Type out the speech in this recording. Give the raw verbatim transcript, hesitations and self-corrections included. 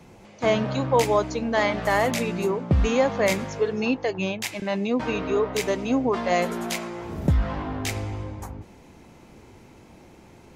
Thank you for watching the entire video. Dear friends, we'll meet again in a new video with a new hotel.